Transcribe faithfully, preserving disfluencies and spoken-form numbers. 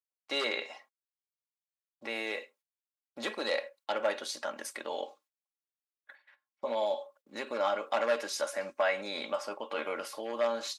て、で塾でアルバイトしてたんですけど、その塾のアル、アルバイトした先輩に、まあ、そういうことをいろいろ相談し